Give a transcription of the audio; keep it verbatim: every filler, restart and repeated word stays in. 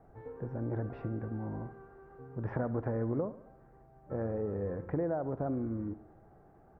ለዛ የሚረብሽኝ ደግሞ ወደ ስራ ቦታዬ ብሎ ከሌላ ቦታም